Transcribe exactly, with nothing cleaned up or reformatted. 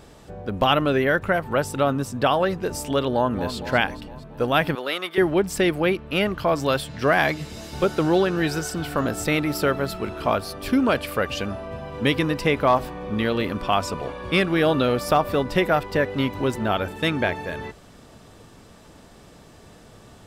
The bottom of the aircraft rested on this dolly that slid along this track. The lack of landing gear would save weight and cause less drag, but the rolling resistance from its sandy surface would cause too much friction, making the takeoff nearly impossible. And we all know soft field takeoff technique was not a thing back then.